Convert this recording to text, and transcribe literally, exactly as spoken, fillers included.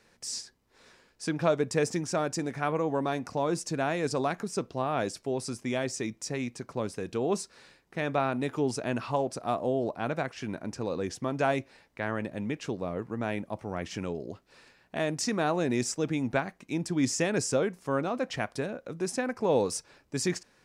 Some COVID testing sites in the capital remain closed today as a lack of supplies forces the A C T to close their doors. Canberra, Nichols and Holt are all out of action until at least Monday. Garran and Mitchell, though, remain operational. And Tim Allen is slipping back into his Santa suit for another chapter of The Santa Claus. The six